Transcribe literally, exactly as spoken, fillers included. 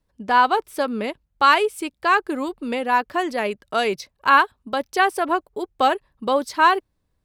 दावतसबमे पाइ सिक्काक रूपमे राखल जाइत अछि आ बच्चासभक ऊपर बौछार